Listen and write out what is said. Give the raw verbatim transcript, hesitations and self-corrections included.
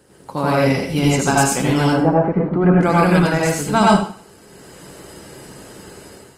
koje je za vas krenulo da radite kulture programa dvesta dva.